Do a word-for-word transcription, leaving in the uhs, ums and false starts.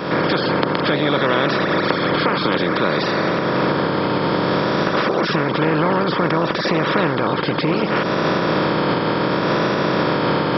Just taking a look around. Fascinating place. Fortunately, Lawrence went off to see a friend after tea.